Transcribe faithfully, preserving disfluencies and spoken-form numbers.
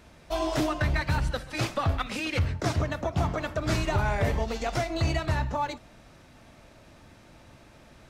Oh, I think I got the fever. I'm heated, bumping up, I'm bumping up the meter. Label me a ringleader, mad party.